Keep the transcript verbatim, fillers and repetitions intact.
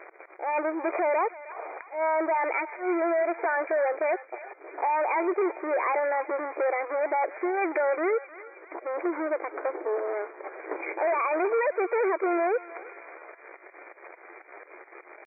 and this is Dakota, and um, actually we made a song for winter, and as you can see, I don't know if you can see it on here, but she is Goldie. You can see the technical screen now. Oh yeah, and this is my sister helping me.